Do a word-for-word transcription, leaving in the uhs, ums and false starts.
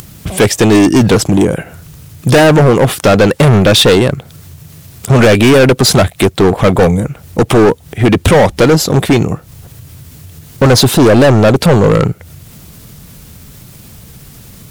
uppväxten i idrottsmiljöer. Där var hon ofta den enda tjejen. Hon reagerade på snacket och jargongen och på hur det pratades om kvinnor. Och när Sofia lämnade tonåren